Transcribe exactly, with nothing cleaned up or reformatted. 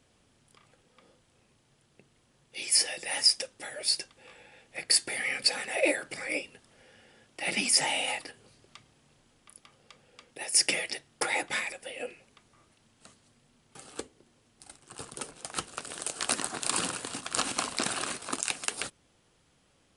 He said that's the first experience on an airplane that he's had. That scared the crap out of him.